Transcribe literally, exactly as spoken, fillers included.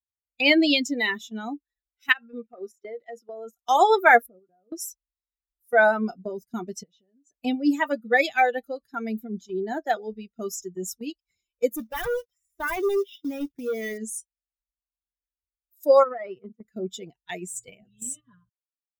and the International have been posted, as well as all of our photos from both competitions. And we have a great article coming from Gina that will be posted this week. It's about Simon Napier's foray into coaching ice dance. Yeah.